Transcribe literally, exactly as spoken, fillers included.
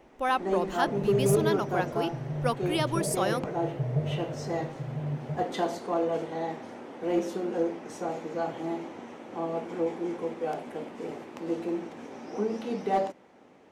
পৰা প্ৰভাৱ বিবেচনা নকৰাকৈ প্ৰক্ৰিয়াবোৰ স্বয়ং अच्छा स्कॉलर है रईसुल साहिबा हैं और लोग उनको प्यार करते हैं लेकिन उनकी डेथ